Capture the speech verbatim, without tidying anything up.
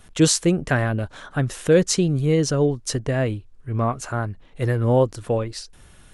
"Just think, Diana, I'm thirteen years old today," remarked Han in an awed voice.